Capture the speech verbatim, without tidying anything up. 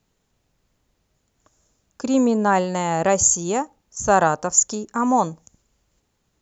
криминальная россия саратовский омон